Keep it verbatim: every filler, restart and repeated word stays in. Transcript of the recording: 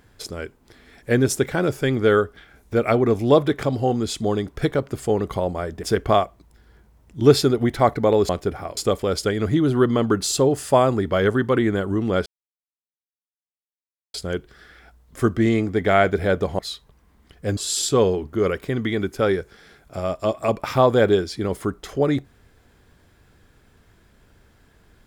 last night. And it's the kind of thing there that I would have loved to come home this morning, pick up the phone and call my dad. Say, Pop, listen, that we talked about all this haunted house stuff last night. You know, he was remembered so fondly by everybody in that room last night for being the guy that had the house. And so good. I can't even begin to tell you uh, uh, how that is. You know, for twenty